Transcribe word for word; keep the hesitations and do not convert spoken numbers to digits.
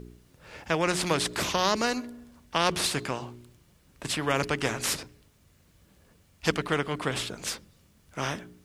And what is the most common obstacle that you run up against? Hypocritical Christians, right?